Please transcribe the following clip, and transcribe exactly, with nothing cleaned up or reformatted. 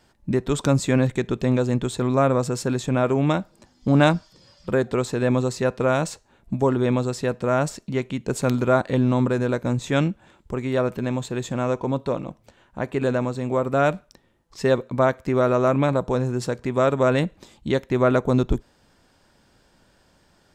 De tus canciones que tú tengas en tu celular vas a seleccionar una, una, retrocedemos hacia atrás, volvemos hacia atrás y aquí te saldrá el nombre de la canción porque ya la tenemos seleccionada como tono. Aquí le damos en guardar, se va a activar la alarma, la puedes desactivar, ¿vale? Y activarla cuando tú